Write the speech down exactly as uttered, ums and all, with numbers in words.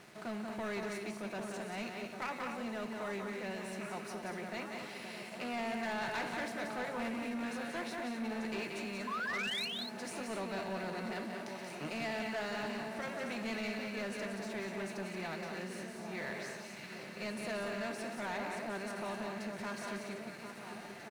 welcome Corey to speak with us tonight. You probably know Corey because he helps with everything. And uh, I first met Corey when he was a freshman and he was eighteen, just a little bit older than him. And uh, from the beginning, he has demonstrated wisdom beyond his years. And so, no surprise, God has called him to pastor people.